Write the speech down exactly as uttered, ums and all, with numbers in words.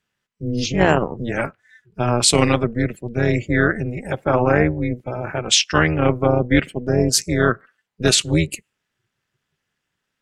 Show. Yeah. Uh, so another beautiful day here in the F L A. We've uh, had a string of uh, beautiful days here this week.